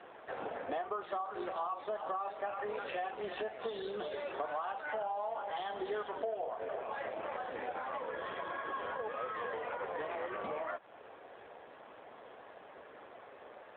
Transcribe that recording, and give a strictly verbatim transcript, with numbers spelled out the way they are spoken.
Members of the Offset Cross Country Championship team from last fall and the year before.